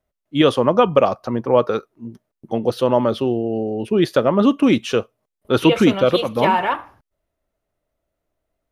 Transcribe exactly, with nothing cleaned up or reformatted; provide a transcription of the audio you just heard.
Io sono Gabratta, mi trovate con questo nome su, su Instagram e su Twitch, eh, su io Twitter, sono pardon. Chiara.